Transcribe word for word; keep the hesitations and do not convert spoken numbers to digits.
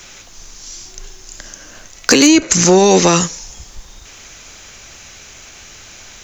клип вова